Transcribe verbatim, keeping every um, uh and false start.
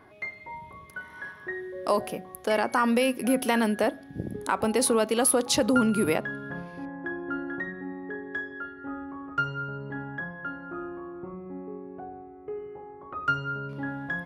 Okay, तर आता आंबे घेतल्यानंतर आपण ते सुरुवातीला स्वच्छ धुवून घेऊयात.